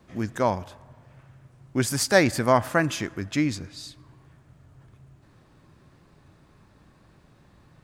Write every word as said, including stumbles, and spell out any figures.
with God was the state of our friendship with Jesus.